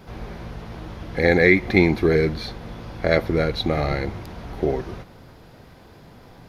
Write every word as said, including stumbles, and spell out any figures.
and eighteen threads, half of that's nine, quarter.